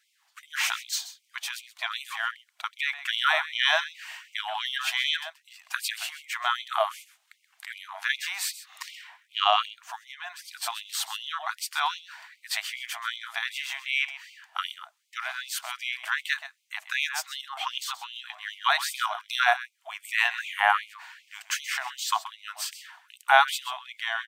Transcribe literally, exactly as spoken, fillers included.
reasons, which is, you know, if you're a big guy again, you know, you're vegetarian, that's a huge amount of, you know, veggies. Uh, for humans, it's a little smaller, but still, it's a huge amount of veggies you need. Uh, you know, put it in a smoothie, drink it. If that's not possible in your lifestyle diet, we then have nutritional supplements. I absolutely guarantee